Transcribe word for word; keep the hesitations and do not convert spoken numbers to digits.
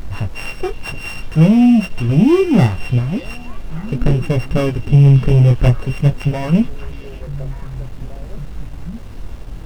Well, well, last night, the princess told the king and queen of breakfast next morning.